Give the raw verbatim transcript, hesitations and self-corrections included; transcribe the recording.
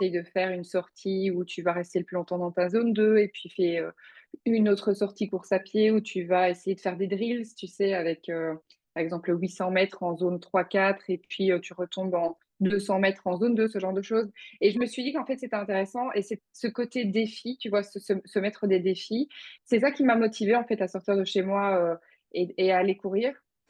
essaye de faire une sortie où tu vas rester le plus longtemps dans ta zone deux et puis fais euh, une autre sortie course à pied où tu vas essayer de faire des drills, tu sais, avec euh, par exemple huit cents mètres en zone trois quatre et puis euh, tu retombes en deux cents mètres en zone deux, ce genre de choses. Et je me suis dit qu'en fait, c'était intéressant. Et c'est ce côté défi, tu vois, se, se, se mettre des défis. C'est ça qui m'a motivée, en fait, à sortir de chez moi euh, et, et à aller courir.